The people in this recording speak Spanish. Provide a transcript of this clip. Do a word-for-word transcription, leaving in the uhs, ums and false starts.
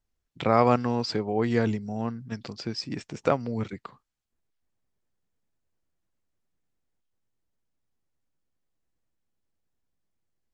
Rábano, cebolla, limón. Entonces sí, este está muy rico.